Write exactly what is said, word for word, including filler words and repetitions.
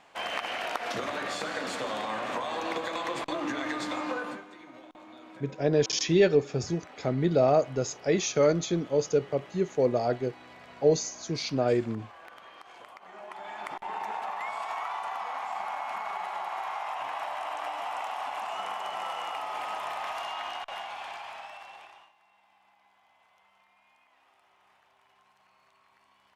Mit einer Schere versucht Camilla, das Eichhörnchen aus der Papiervorlage auszuschneiden.